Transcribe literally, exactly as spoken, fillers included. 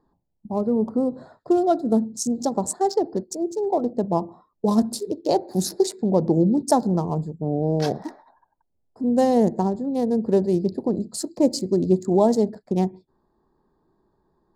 맞아. 그 그래 가지고 나 진짜 나 사실 그 찡찡거릴 때 막 와 티비 깨부수고 싶은 거야 너무 짜증 나 가지고. 근데 나중에는 그래도 이게 쪼끔 익숙해지고 이게 좋아지니까 그냥